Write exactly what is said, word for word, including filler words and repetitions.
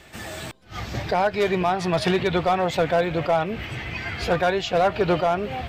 कहा कि यदि मांस मछली की दुकान और सरकारी दुकान सरकारी शराब की दुकान